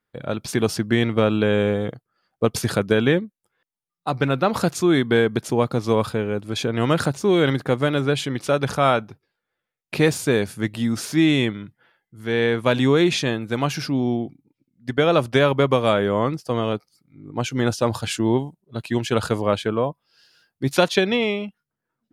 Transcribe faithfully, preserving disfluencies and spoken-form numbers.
על פסילוסיבין ועל, ועל פסיכדלים, הבן אדם חצוי בצורה כזו או אחרת, ושאני אומר חצוי, אני מתכוון לזה שמצד אחד, כסף וגיוסים ו-valuation, זה משהו שהוא דיבר עליו די הרבה ברעיון, זאת אומרת, משהו מן הסתם חשוב לקיום של החברה שלו. מצד שני,